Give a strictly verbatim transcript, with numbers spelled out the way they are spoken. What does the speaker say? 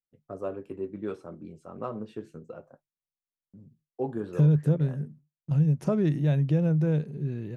Pazarlık edebiliyorsan bir insanla anlaşırsın zaten. O gözle Evet bakıyorum tabii. yani. Aynen tabii yani genelde